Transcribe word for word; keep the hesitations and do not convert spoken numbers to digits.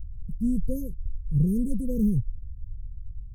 ती तर रांगेत उभा राहा.